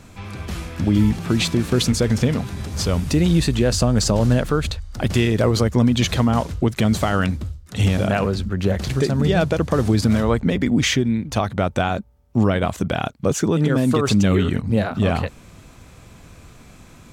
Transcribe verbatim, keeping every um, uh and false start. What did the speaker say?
we preached through First and Second Samuel. So didn't you suggest Song of Solomon at first? I did. I was like, let me just come out with guns firing. And, and that uh, was rejected for the, some reason? Yeah, better part of wisdom. They were like, maybe we shouldn't talk about that right off the bat. Let's let the men get to know year. you. Yeah, yeah. Okay.